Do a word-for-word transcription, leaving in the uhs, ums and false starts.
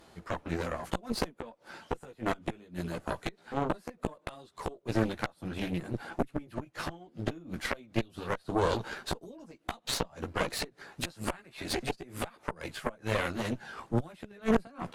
properly thereafter. Once they've got the thirty-nine billion in their pocket, once they've got us caught within the customs union, which means we can't do trade deals with the rest of the world, so all of the upside of Brexit just vanishes, it just evaporates right there and then. Why should they let us out?